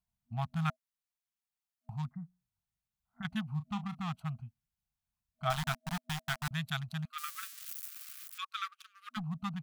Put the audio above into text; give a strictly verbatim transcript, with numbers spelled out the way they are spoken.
मते लाଗୁଛି ସେଠି ଭୂତ ପ୍ରେତ ଅଛନ୍ତି। କାଲି ରାତିରେ ସେଇ ଜାଗା ଦେଇ ଚାଲି ଚାଲି ଗଲାବେଳେ ମତେ ଲାଗୁଛି ମୁଁ ଗୋଟେ ଭୂତ